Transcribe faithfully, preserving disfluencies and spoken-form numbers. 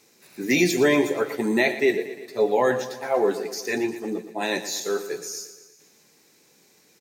These rings are connected to large towers extending from the planet's surface.